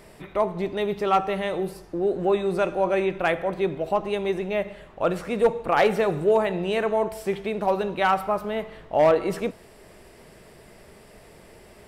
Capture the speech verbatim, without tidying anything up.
TikTok जितने भी चलाते हैं उस वो वो यूजर को अगर ये ट्राइपॉड चाहिए, बहुत ही अमेजिंग है। और इसकी जो प्राइस है वो है नियर अबाउट सिक्सटीन थाउजेंड के आसपास में। और इसकी